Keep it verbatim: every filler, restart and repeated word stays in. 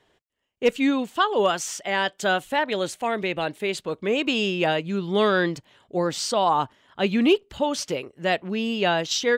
If you follow us at uh, Fabulous Farm Babe on Facebook, maybe uh, you learned or saw a unique posting that we uh, shared